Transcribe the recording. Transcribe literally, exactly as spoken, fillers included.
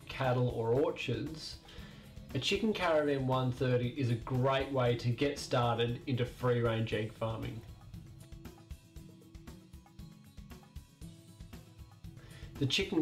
cattle or orchards, a Chicken Caravan one thirty is a great way to get started into free-range egg farming. The Chicken